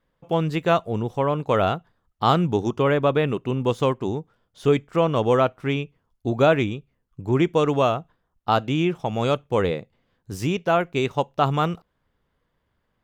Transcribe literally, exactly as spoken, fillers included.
পঞ্জিকা অনুসৰণ কৰা আন বহুতৰে বাবে নতুন বছৰটো চৈত্ৰ নৱৰাত্ৰি, উগাড়ি, গুড়ি পড়ৱা আদিৰ সময়ত পৰে, যি তাৰ কেইসপ্তাহমান